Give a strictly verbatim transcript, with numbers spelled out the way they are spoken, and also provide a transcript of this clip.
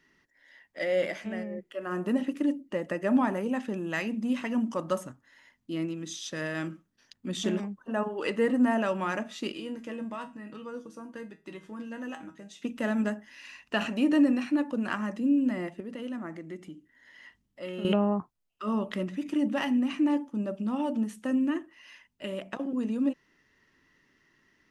آه، احنا امم. كان عندنا فكرة تجمع العيلة في العيد دي حاجة مقدسة. يعني مش آه، مش اللي هو امم. لو قدرنا لو معرفش ايه نكلم بعض نقول بعض كل سنة وأنت طيب بالتليفون، لا لا لا، ما كانش فيه الكلام ده. تحديدا ان احنا كنا قاعدين في بيت عيلة مع جدتي. اه. الله. آه، كان فكرة بقى ان احنا كنا بنقعد نستنى آه، اول يوم